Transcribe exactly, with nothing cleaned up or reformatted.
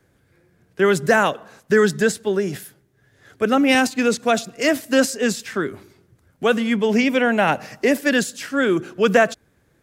There was doubt. There was disbelief. But let me ask you this question. If this is true, whether you believe it or not, if it is true, would that